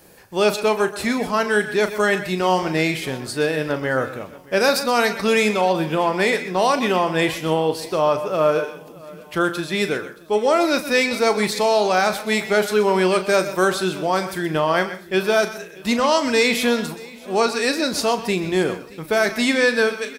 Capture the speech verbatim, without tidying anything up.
lists over two hundred different denominations in America. And that's not including all the non-denominational stuff, uh, churches either. But one of the things that we saw last week, especially when we looked at verses one through nine, is that denominations was isn't something new. In fact, even